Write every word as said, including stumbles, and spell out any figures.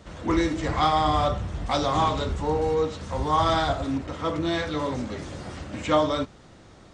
والاتحاد على هذا الفوز الرائع لمنتخبنا الاولمبي ان شاء الله.